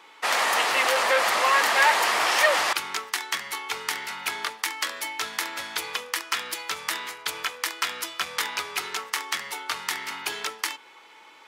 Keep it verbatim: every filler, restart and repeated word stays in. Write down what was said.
You see one go flying back? Shoot!